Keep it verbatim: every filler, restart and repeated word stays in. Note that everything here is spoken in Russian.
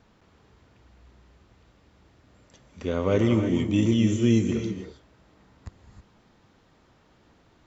говорю убери из игр